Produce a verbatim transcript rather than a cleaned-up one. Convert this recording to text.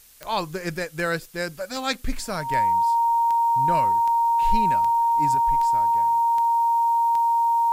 Oh, they're, they're, they're, they're like Pixar games. No, Kena is a Pixar game.